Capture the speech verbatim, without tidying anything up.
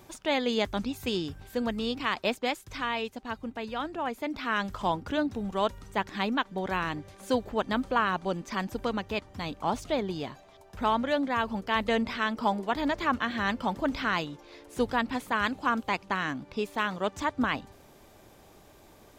ออสเตรเลียตอนที่สี่ซึ่งวันนี้ค่ะ เอส บี เอส ไทยจะพาคุณไปย้อนรอยเส้นทางของเครื่องปรุงรสจากไหหมักโบราณสู่ขวดน้ำปลาบนชั้นซุปเปอร์มาร์เก็ตในออสเตรเลียพร้อมเรื่องราวของการเดินทางของวัฒนธรรมอาหารของคนไทยสู่การผสานความแตกต่างที่สร้างรสชาติใหม่